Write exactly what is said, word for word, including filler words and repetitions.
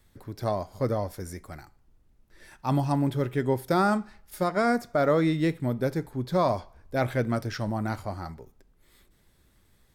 کوتاه خداحافظی کنم. اما همونطور که گفتم فقط برای یک مدت کوتاه در خدمت شما نخواهم بود.